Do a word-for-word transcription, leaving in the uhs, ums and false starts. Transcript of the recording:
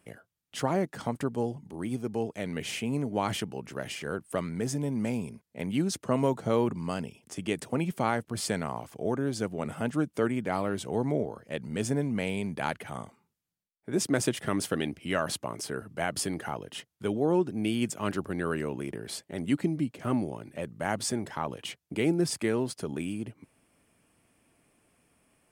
Try a comfortable, breathable, and machine-washable dress shirt from Mizzen and Main and use promo code MONEY to get twenty-five percent off orders of one hundred thirty dollars or more at mizzen and main dot com. This message comes from N P R sponsor Babson College. The world needs entrepreneurial leaders, and you can become one at Babson College. Gain the skills to lead,